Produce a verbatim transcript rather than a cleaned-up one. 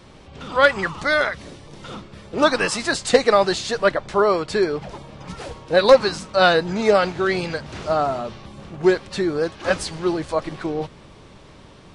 Right in your back. And look at this. He's just taking all this shit like a pro, too. And I love his uh, neon green uh, whip, too. That, that's really fucking cool.